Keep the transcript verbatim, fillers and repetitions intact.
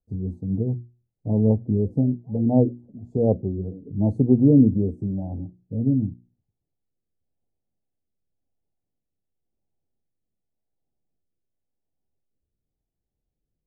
Şimdi Allah diyorsun bana şey yapıyor. Nasip ediyor mu diyorsun yani. Öyle mi?